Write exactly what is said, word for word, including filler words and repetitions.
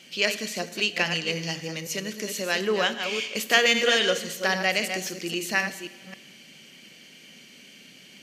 que se aplican y de las dimensiones que se evalúan está dentro de los estándares que se utilizan